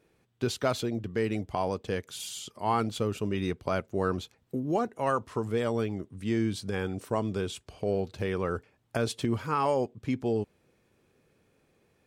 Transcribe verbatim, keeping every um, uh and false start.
discussing, debating politics on social media platforms. What are prevailing views then from this poll, Taylor, as to how people